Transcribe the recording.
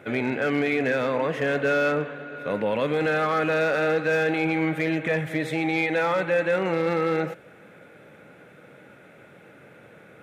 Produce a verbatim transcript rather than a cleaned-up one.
من أمرنا رشدا فضربنا على آذانهم في الكهف سنين عددا